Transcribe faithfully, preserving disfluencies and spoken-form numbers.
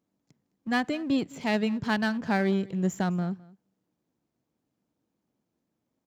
Nothing beats having Panang Curry in the summer.